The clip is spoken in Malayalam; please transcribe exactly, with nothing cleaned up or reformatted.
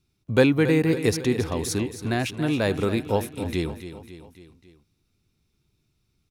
ബെൽവെഡെരെ എസ്റ്റേറ്റ് ഹൗസിൽ നാഷണൽ ലൈബ്രറി ഓഫ് ഇന്ത്യയും